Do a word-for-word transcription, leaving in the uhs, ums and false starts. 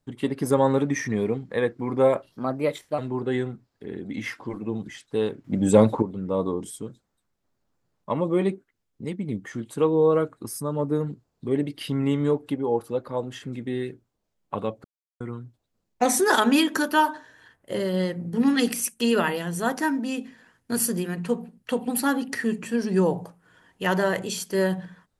Türkiye'deki zamanları düşünüyorum. Evet, burada Maddi açıdan ben buradayım. Ee, bir iş kurdum, işte bir düzen kurdum daha doğrusu. Ama böyle ne bileyim, kültürel olarak ısınamadığım, böyle bir kimliğim yok gibi, ortada kalmışım gibi, adapte olmuyorum. aslında Amerika'da e, bunun eksikliği var. Yani zaten bir nasıl diyeyim top- toplumsal bir kültür yok. Ya da işte